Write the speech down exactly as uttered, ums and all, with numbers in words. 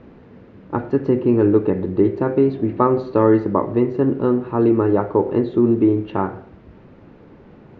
after taking a look at the database we found stories about Vincent Ng Halimah Yacob and Soo Bin Chua